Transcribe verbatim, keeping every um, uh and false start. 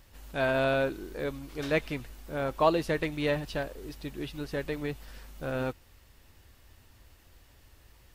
लेकिन college setting भी है। अच्छा, इंस्टीट्यूशनल सेटिंग में